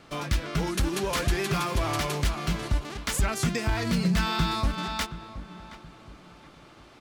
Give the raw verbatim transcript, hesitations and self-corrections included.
Olúwọlé làwà o. Since you dey hide me now.